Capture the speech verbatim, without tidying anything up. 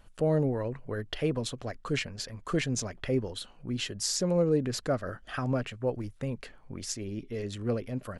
foreign world where tables look like cushions and cushions like tables, we should similarly discover how much of what we think we see is really inference.